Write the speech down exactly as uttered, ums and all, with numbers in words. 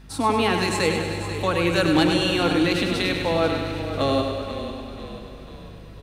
Swami, as I said, for either money or relationship or uh,